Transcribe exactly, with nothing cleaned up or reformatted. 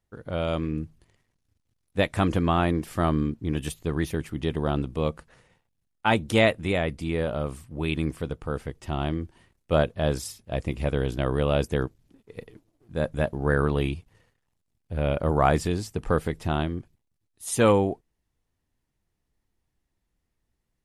um, that come to mind from, you know, just the research we did around the book. I get the idea of waiting for the perfect time, but as I think Heather has now realized, there that that rarely uh, arises, the perfect time. So